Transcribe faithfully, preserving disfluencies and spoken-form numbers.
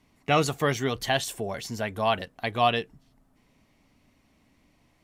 That was the first real test for it since I got it. I got it